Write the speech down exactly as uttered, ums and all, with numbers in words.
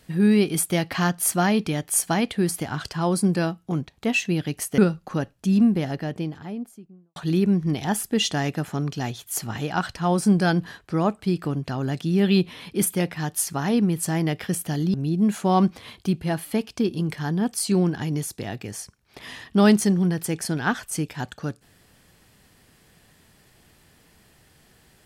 Höhe ist der K zwei der zweithöchste achttausender und der schwierigste. Für Kurt Diemberger, den einzigen noch lebenden Erstbesteiger von gleich zwei achttausendern, Broad Peak und Dhaulagiri, ist der K zwei mit seiner kristallinen Form die perfekte Inkarnation eines Berges. neunzehnhundertsechsundachtzig hat Kurt